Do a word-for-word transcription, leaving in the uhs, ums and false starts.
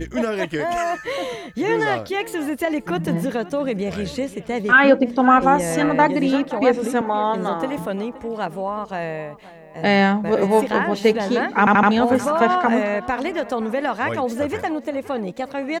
Une heure et quelques. Il y a une heure et quelques. Si vous étiez à l'écoute du retour, eh bien, Régis était avec nous. Ah, eu tenho que tomar a vacina da gripe essa semana. Ils ont téléphoné pour avoir... Euh, É, ben, eu, vou, tirage, eu vou ter que... Amanhã vai ficar muito... Euh, parler de ton nouvel oracle. Oui, on vous invite à nous téléphoner. quatre un huit